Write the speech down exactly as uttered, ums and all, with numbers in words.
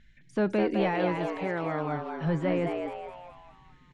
So, ba- yeah, it was this parallel of Hosea's